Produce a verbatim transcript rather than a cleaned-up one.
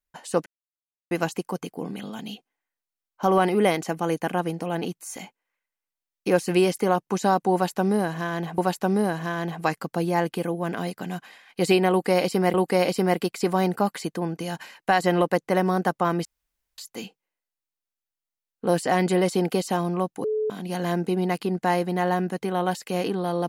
sopivasti kotikulmillani. Haluan yleensä valita ravintolan itse. Jos viestilappu saapuu vasta myöhään, vasta myöhään, vaikkapa jälkiruuan aikana, ja siinä lukee, esimer- lukee esimerkiksi vain kaksi tuntia, pääsen lopettelemaan tapaamisesti. Los Angelesin kesä on lopuillaan, ja lämpiminäkin päivinä lämpötila laskee illalla